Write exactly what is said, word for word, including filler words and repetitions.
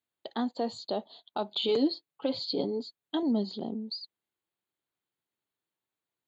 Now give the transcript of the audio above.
ancestor of Jews, Christians, and Muslims.